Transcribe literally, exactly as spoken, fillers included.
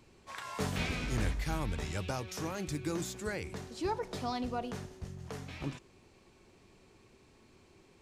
In a comedy about trying to go straight. Did you ever kill anybody?